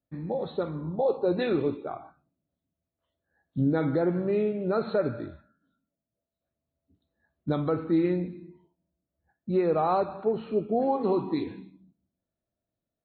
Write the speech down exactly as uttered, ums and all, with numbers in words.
मौसम मोतदिल होता, न गर्मी न सर्दी। नंबर तीन, ये रात पुरसुकून होती है।